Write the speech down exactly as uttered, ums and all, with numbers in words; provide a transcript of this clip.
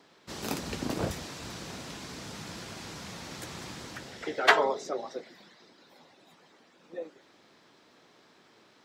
Pitää olla sellaiset